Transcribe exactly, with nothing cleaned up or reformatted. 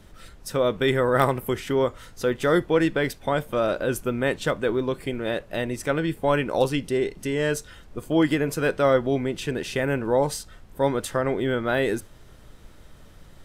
to uh, be around for sure. So Joe Bodybaggs Pyfer is the matchup that we're looking at, and he's going to be fighting Ozzy D Diaz. Before we get into that though, I will mention that Shannon Ross from Eternal M M A is